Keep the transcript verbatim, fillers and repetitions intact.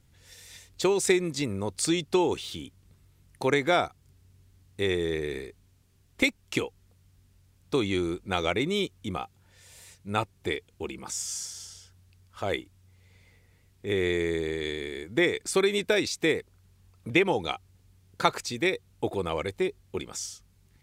朝鮮人の追悼碑、これが、えー、撤去という流れに今なっております。はい、えー、でそれに対してデモが各地で行われております。